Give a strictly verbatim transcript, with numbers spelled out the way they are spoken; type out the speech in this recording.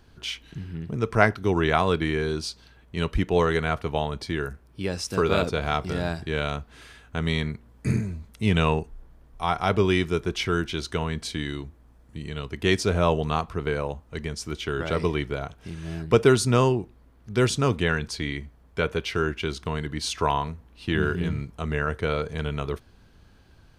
Mm-hmm. I mean, the practical reality is, you know, people are going to have to volunteer yes, for that up. to happen. Yeah. yeah. I mean, you know, I, I believe that the church is going to, you know, the gates of hell will not prevail against the church. Right. I believe that. Amen. But there's no, there's no guarantee that the church is going to be strong here mm-hmm. in America and another.